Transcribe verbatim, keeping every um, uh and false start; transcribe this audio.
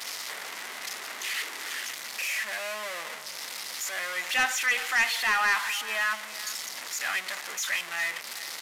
Cool. So we've just refreshed our app here. Let's go into full screen mode.